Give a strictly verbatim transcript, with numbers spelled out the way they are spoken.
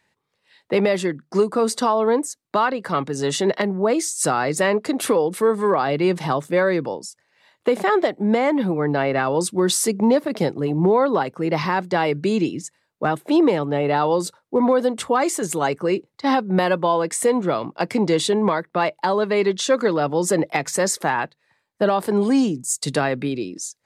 They measured glucose tolerance, body composition, and waist size, and controlled for a variety of health variables. They found that men who were night owls were significantly more likely to have diabetes, while female night owls were more than twice as likely to have metabolic syndrome, a condition marked by elevated sugar levels and excess fat that often leads to diabetes.